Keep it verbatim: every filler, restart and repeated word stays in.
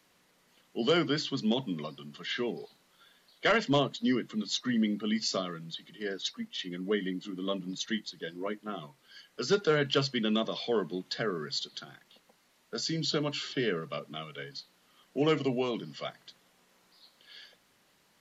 Although this was modern London for sure, Gareth Marks knew it from the screaming police sirens he could hear screeching and wailing through the London streets again right now, as if there had just been another horrible terrorist attack. There seems so much fear about nowadays, all over the world in fact.